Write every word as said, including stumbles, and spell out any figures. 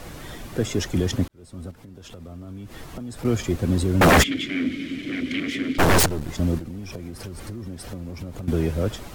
Te ścieżki leśne, które są zamknięte szlabanami, tam jest prościej, tam jest jeden zrobić na Modroniszach, jest z różnych stron można tam dojechać.